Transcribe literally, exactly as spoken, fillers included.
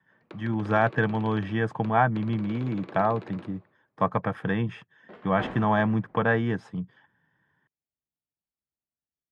de usar terminologias como, ah, mimimi e tal, tem que toca pra frente. Eu acho que não é muito por aí, assim.